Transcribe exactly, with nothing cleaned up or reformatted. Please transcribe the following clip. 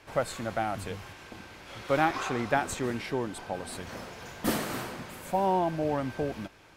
question about it. But actually, that's your insurance policy. Far more important.